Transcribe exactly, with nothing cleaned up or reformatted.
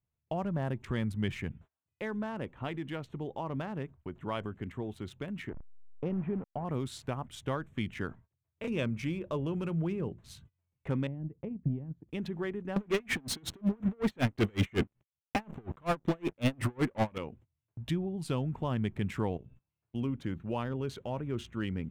Automatic transmission. Airmatic height adjustable automatic with driver control suspension. Engine auto stop start feature. A M G aluminum wheels. Command A P S integrated navigation system with voice activation. Apple CarPlay Android Auto. Dual zone climate control. Bluetooth wireless audio streaming.